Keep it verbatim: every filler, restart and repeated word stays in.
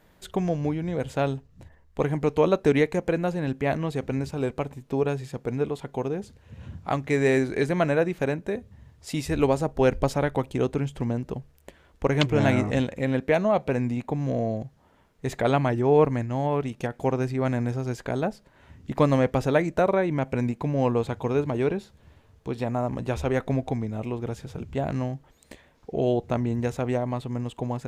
es como muy universal. Por ejemplo, toda la teoría que aprendas en el piano, si aprendes a leer partituras, si se aprendes los acordes, aunque de, es de manera diferente, sí se lo vas a poder pasar a cualquier otro instrumento. Por ejemplo, wow. en, la, en, en el piano aprendí como escala mayor, menor y qué acordes iban en esas escalas. Y cuando me pasé a la guitarra y me aprendí como los acordes mayores, pues ya nada más, ya sabía cómo combinarlos gracias al piano. O también ya sabía más o menos cómo hacer